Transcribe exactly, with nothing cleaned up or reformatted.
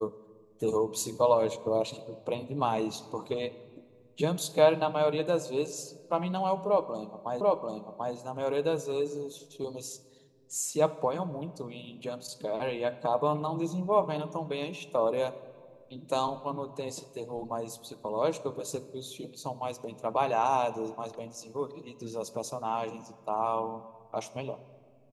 terror psicológico. Eu acho que prende mais, porque jumpscare, na maioria das vezes, para mim não é o problema, mas, problema, mas na maioria das vezes os filmes se apoiam muito em jumpscare e acabam não desenvolvendo tão bem a história. Então, quando tem esse terror mais psicológico, eu percebo que os filmes são mais bem trabalhados, mais bem desenvolvidos, os personagens e tal. Acho melhor.